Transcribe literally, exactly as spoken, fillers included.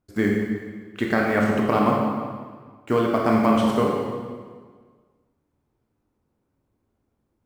και κάνει αυτό το πράγμα και όλοι πατάμε πάνω σε αυτό.